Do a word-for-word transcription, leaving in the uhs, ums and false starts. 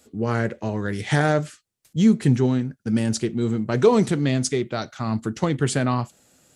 Wide already have, you can join the Manscaped movement by going to manscaped dot com for twenty percent off